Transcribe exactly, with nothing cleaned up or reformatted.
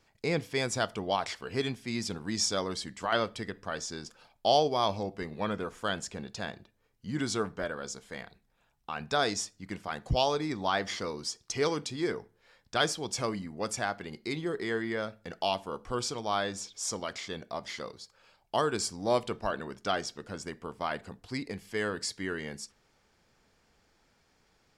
And fans have to watch for hidden fees and resellers who drive up ticket prices, all while hoping one of their friends can attend. You deserve better as a fan. On Dice, you can find quality live shows tailored to you. Dice will tell you what's happening in your area and offer a personalized selection of shows. Artists love to partner with Dice because they provide complete and fair experience